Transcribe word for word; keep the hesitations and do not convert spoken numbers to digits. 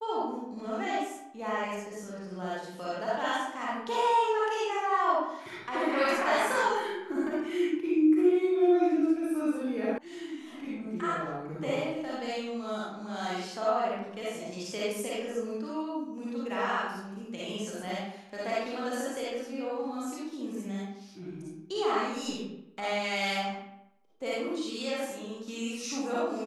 fogo uma vez. E aí as pessoas do lado de fora da praça ficaram, queima, queima, aí depois passou. Que incrível, imagina as pessoas ali. Ah, teve também uma, uma história, porque assim, a gente teve secas muito, muito graves, muito intensas, né? Até que uma dessas secas virou o Romance quinze, né? Uhum. E aí, é, teve um dia, assim, que choveu muito.